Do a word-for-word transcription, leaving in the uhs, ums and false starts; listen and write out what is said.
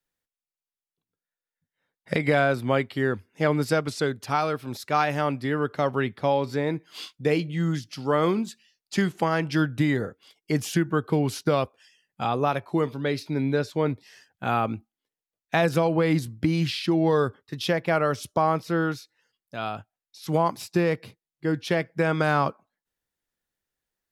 Hey guys, Mike here. Hey, on this episode, Tyler from Skyhound Deer Recovery calls in. They use drones to find your deer. It's super cool stuff. Uh, a lot of cool information in this one. Um, as always, be sure to check out our sponsors, uh, Swamp Stick. Go check them out.